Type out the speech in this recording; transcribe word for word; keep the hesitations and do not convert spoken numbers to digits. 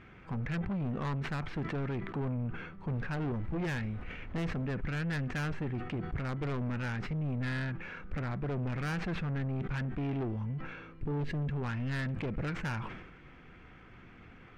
ของท่านผู้หญิงออมทรัพย์สุจริตกุลคุณข้าหลวงผู้ใหญ่ในสมเด็จพระนางเจ้าสิริกิติ์พระบรมราชินีนาถพระบรมราชชนนีพันปีหลวงผู้ซึ่งถวายงานเก็บรักษา